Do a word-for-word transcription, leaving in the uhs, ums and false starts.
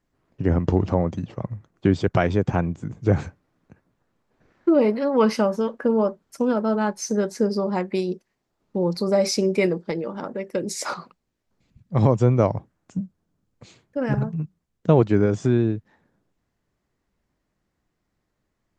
一个很普通的地方，就一些摆一些摊子这样。对，就是我小时候，可我从小到大吃的次数还比我住在新店的朋友还要再更少。哦，真的哦。对啊，但我觉得是